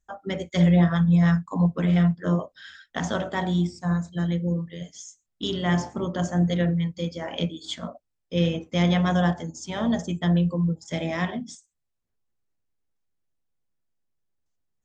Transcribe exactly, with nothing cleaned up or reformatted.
mediterránea, como por ejemplo las hortalizas, las legumbres y las frutas anteriormente ya he dicho. Eh, ¿te ha llamado la atención, así también como los cereales?